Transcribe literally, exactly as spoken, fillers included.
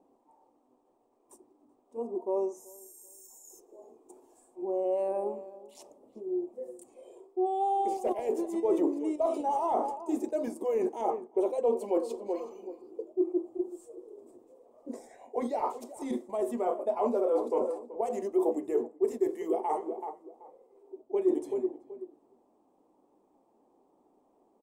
Just because, well, hmm. Oh, it's too much. You talk now. This time is going. Ah, but I can't do too much. Too much. Oh yeah. See, my see my. I want to talk. Why did you break up with them? What did they do? Ah, what did they do?